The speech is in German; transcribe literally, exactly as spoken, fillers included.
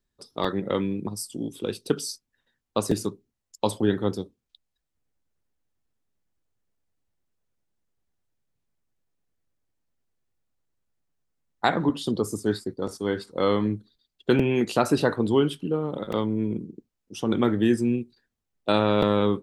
tragen. Ähm, hast du vielleicht Tipps, was ich so ausprobieren könnte? Ah, ja, gut, stimmt, das ist richtig, da hast du recht. Ähm, ich bin ein klassischer Konsolenspieler, ähm, schon immer gewesen. Äh,